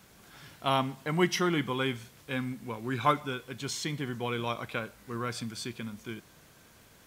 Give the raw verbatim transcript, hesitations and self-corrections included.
Um, and we truly believe, and well, we hope that it just sent everybody like, okay, we're racing for second and third.